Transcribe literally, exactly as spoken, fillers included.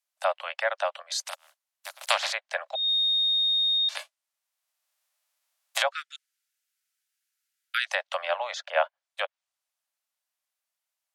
tautui kertautumista ja katosi sitten ku... Joka laiteettomia luiskia, jo...